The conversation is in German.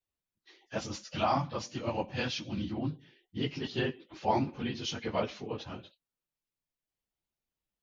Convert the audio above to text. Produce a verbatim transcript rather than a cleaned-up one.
Es ist klar, dass die Europäische Union jegliche Form politischer Gewalt verurteilt.